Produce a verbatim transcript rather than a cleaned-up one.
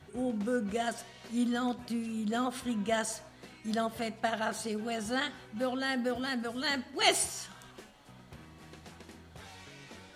Au begasse, il en tue, il en frigasse, il en fait part à ses voisins. Berlin, Berlin, Berlin, ouest.